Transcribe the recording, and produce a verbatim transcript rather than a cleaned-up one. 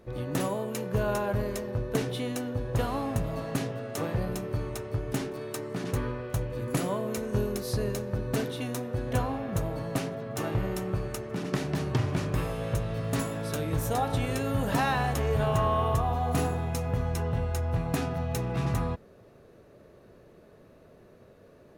You know you got it, but you don't know when. You know you're elusive, but you don't know when. So you thought you had it all.